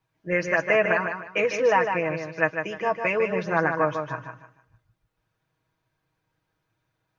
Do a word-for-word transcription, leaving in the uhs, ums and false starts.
Des de terra és la que es practica a peu des de la costa.